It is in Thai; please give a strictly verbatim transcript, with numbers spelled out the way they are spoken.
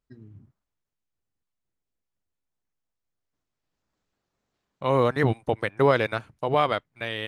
อืมเอออันนี้ผมผมเห็นด้วยเลยนะเพราะว่าแบบใน